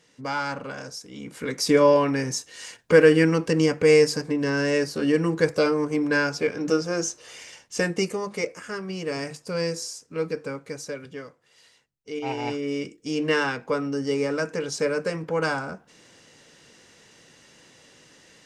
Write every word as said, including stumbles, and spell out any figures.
barras y flexiones, pero yo no tenía pesas ni nada de eso, yo nunca estaba en un gimnasio, entonces sentí como que, ah, mira, esto es lo que tengo que hacer yo. Ajá. Y, y nada, cuando llegué a la tercera temporada,